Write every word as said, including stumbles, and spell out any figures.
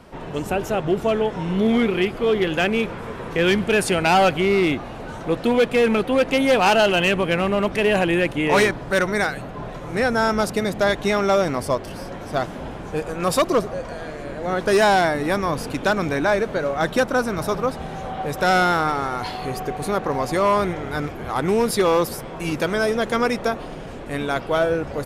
Con salsa búfalo, muy rico, y el Dani quedó impresionado aquí. Lo tuve que, me lo tuve que llevar a Daniel porque no, no, no quería salir de aquí. Oye, pero mira, mira nada más quién está aquí a un lado de nosotros. O sea, eh, nosotros, eh, bueno, ahorita ya, ya nos quitaron del aire, pero aquí atrás de nosotros está este, pues una promoción, an, anuncios, y también hay una camarita en la cual pues